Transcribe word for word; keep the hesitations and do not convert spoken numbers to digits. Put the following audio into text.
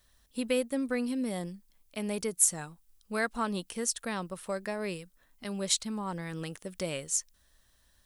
He bade them bring him in, and they did so, whereupon he kissed ground before Gharib and wished him honor and length of days.